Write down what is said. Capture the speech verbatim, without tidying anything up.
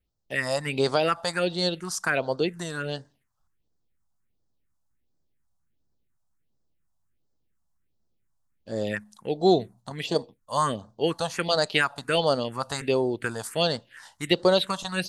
É, ninguém vai lá pegar o dinheiro dos caras, mó doideira, né? É. Ô, Gu, estão me chamando. Ou estão chamando aqui rapidão, mano. Eu vou atender o telefone. E depois nós continuamos